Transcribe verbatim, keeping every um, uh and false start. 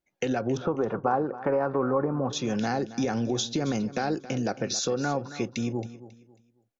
El abuso verbal crea dolor emocional y angustia mental en la persona objetivo.